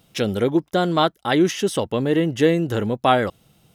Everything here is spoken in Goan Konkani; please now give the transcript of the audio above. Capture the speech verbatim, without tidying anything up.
चंद्रगुप्तान मात आयुश्य सोंपमेरेन जैन धर्म पाळ्ळो.